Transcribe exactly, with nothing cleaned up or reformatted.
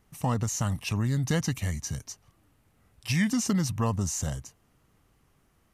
the sanctuary and dedicate it. Judas and his brothers said,